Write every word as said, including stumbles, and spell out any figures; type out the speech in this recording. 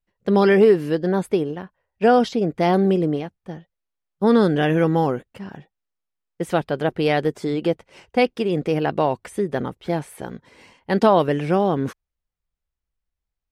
De håller huvudena stilla, rör sig inte en millimeter. Hon undrar hur de orkar. Det svarta draperade tyget täcker inte hela baksidan av pjäsen. En tavelram